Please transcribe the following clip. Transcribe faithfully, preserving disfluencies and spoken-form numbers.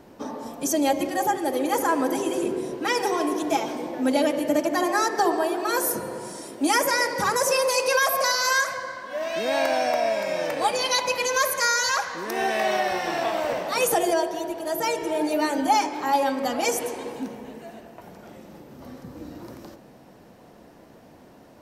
一緒にやってくださるので、皆さんもぜひぜひ前の方に来て盛り上がっていただけたらなと思います。皆さん楽しんでいきますか？イエーイ！盛り上がってくれますか？イエーイ！はい、それでは聴いてください。にじゅういちで I am the best。